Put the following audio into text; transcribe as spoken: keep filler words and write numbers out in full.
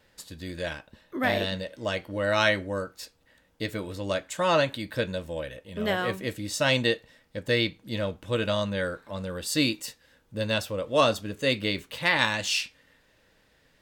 to do that. Right. And like where I worked, if it was electronic, you couldn't avoid it. You know, no. if if you signed it, if they, you know, put it on their on their receipt, then that's what it was. But if they gave cash,